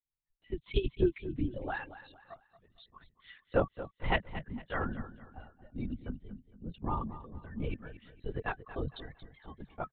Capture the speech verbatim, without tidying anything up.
his teeth could be the last finish line. So, so pets had concern uh, that maybe something was wrong with their neighbor, so they got closer to tell the truck